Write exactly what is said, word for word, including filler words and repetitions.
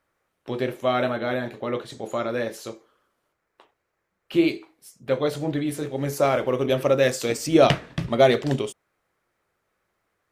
poter fare magari anche quello che si può fare adesso, che da questo punto di vista si può pensare quello che dobbiamo fare adesso è sia magari appunto